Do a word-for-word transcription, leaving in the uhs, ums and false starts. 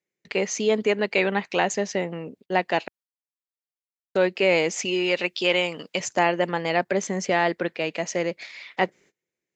Que sí entiendo que hay unas clases en la carrera que sí requieren estar de manera presencial porque hay que hacer